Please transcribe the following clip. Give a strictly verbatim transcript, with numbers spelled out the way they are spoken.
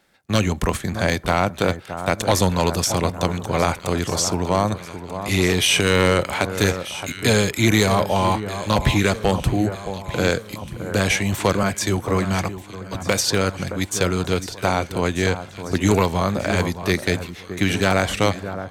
Nagyon profin helytált, tehát azonnal odaszaladtam, amikor látta, hogy rosszul van, és hát írja a naphíre pont hu belső információkra, hogy már ott beszélt, meg viccelődött, tehát hogy, hogy jól van, elvitték egy kivizsgálásra,